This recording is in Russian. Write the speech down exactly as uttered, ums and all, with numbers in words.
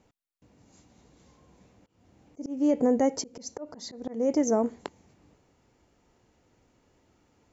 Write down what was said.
привет на датчике штока шевроле резо